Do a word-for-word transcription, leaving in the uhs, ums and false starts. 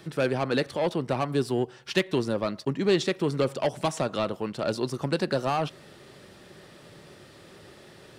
weil wir haben Elektroauto und da haben wir so Steckdosen in der Wand. Und über den Steckdosen läuft auch Wasser gerade runter. Also unsere komplette Garage